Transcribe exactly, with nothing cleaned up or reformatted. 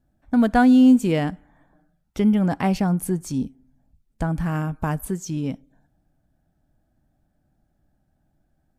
那么当英英姐真正的爱上自己，当她把自己